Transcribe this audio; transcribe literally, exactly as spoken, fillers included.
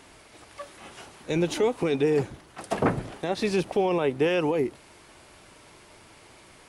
And the truck went dead. Now she's just pulling like dead weight.